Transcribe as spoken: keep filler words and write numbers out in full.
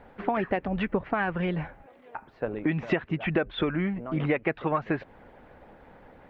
L'enfant est attendu pour fin avril. Une certitude absolue, il y a quatre-vingt-seize